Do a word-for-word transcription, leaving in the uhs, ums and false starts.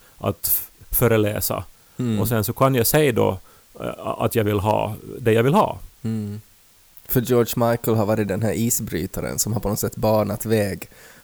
att föreläsa. Mm. Och sen så kan jag säga då att jag vill ha det jag vill ha. Mm. För George Michael har varit den här isbrytaren som har på något sätt banat väg